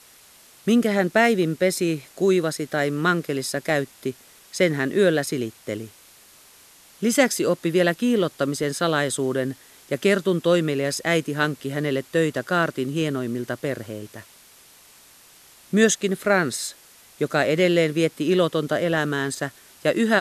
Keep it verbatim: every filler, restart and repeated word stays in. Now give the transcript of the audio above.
Minkä hän päivin pesi, kuivasi tai mankelissa käytti, sen hän yöllä silitteli. Lisäksi oppi vielä kiillottamisen salaisuuden ja Kertun toimelias äiti hankki hänelle töitä kaartin hienoimmilta perheiltä. Myöskin Frans, joka edelleen vietti ilotonta elämäänsä ja yhä